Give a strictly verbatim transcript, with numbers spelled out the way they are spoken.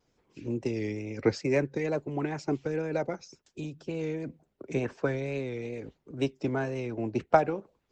de residente de la comuna de San Pedro de la Paz y que eh, fue víctima de un disparo